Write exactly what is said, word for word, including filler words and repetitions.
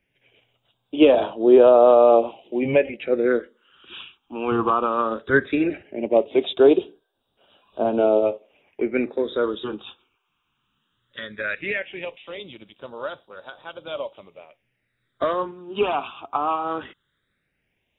Yeah, we uh we met each other when we were about uh thirteen in about sixth grade, and uh we've been close ever since. And uh, he actually helped train you to become a wrestler. How, how did that all come about? Um, yeah, uh,